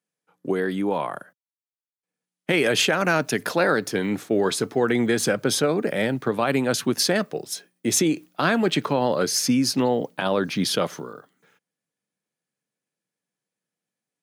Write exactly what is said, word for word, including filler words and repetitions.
where you are. Hey, a shout out to Claritin for supporting this episode and providing us with samples. You see, I'm what you call a seasonal allergy sufferer.